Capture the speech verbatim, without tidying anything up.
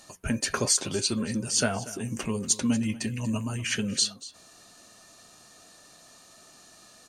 Pentecostalism in the South influenced many denominations.